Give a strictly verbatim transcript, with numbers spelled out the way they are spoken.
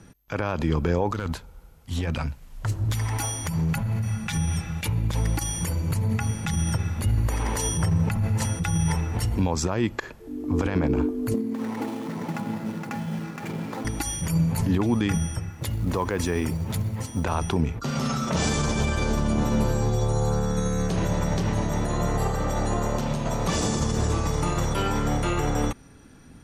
Radio Beograd jedan. Mozaik vremena. Ljudi, događaji, datumi.